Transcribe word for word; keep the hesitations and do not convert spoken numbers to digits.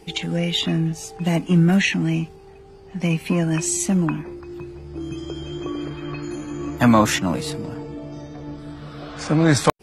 situations that emotionally they feel as similar. Emotionally similar. Some of these